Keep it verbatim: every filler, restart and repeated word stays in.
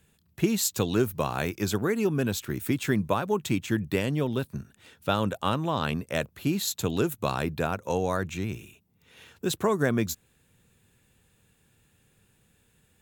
Peace to Live By is a radio ministry featuring Bible teacher Daniel Litton, found online at peace to live by dot org. This program exists